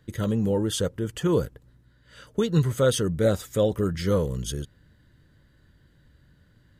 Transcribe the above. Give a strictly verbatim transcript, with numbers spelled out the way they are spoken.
becoming more receptive to it. Wheaton professor Beth Felker Jones is